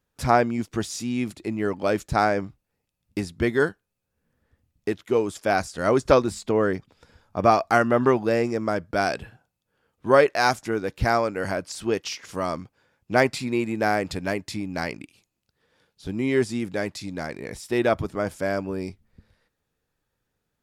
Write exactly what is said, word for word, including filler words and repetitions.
time you've perceived in your lifetime is bigger, it goes faster. I always tell this story about, I remember laying in my bed right after the calendar had switched from nineteen eighty-nine to nineteen ninety. So New Year's Eve, nineteen ninety. I stayed up with my family.